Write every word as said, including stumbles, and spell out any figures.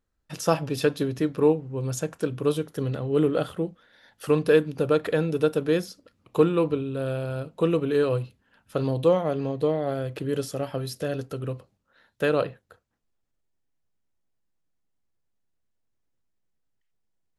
واحد صاحبي شات جي بي تي برو، ومسكت البروجكت من اوله لاخره، فرونت اند باك اند داتابيز، كله بال كله بالاي اي. فالموضوع الموضوع كبير الصراحة ويستاهل التجربة. إنت ايه رأيك؟